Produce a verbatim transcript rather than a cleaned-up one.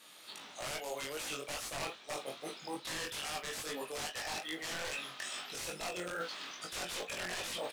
Alright, well, we wish you the best luck with Moutage, and obviously we're glad to have you here, and just another potential international